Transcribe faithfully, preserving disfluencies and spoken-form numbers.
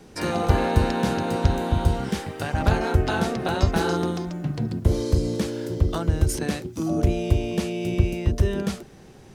어느새 우리들